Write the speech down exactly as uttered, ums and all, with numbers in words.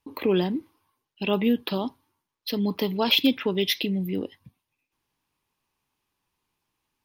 królem, robił to, co mu te właśnie człowieczki mówiły.